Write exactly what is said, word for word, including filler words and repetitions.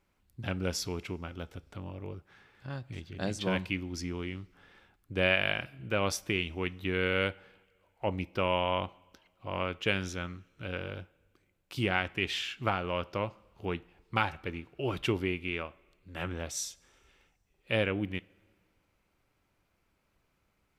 nem lesz olcsó, már letettem arról. Hát, így, ez nincsenek van. Illúzióim. De, de az tény, hogy uh, amit a, a Jensen uh, kiállt és vállalta, hogy már pedig olcsó vé gé á nem lesz. Erre úgy